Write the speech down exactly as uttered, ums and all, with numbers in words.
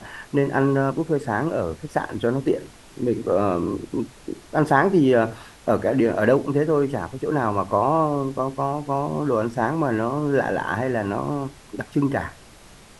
nên ăn buffet sáng ở khách sạn cho nó tiện. Mình uh, ăn sáng thì uh, ở cái địa ở đâu cũng thế thôi, chả có chỗ nào mà có có có có đồ ăn sáng mà nó lạ lạ hay là nó đặc trưng cả.